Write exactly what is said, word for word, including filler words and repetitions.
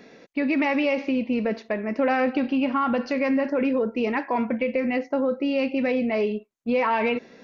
क्योंकि मैं भी ऐसी ही थी बचपन में थोड़ा, क्योंकि हाँ बच्चों के अंदर थोड़ी होती है ना कॉम्पिटिटिवनेस, तो होती है कि भाई नहीं ये आगे